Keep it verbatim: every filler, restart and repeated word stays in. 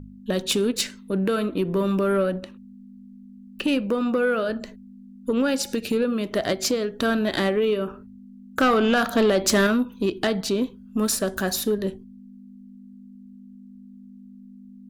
Lachuch, Odony Ibombo Road. Ki Ibombo Road, ung'wech pi kilomita achiel tone ariyo, ka ulaka lacham i Haji Musa Kasule.